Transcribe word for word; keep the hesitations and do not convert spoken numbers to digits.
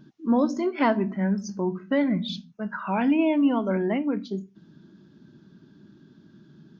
Most inhabitants spoke Finnish, with hardly any other languages.